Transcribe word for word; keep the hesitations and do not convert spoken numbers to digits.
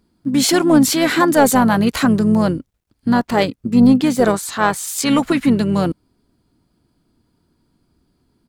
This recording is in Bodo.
बिसोर मोनसे हानजा जानानै थांदोंमोन, नाथाय बिनि गेजेराव सासेल' फैफिनदोंमोन।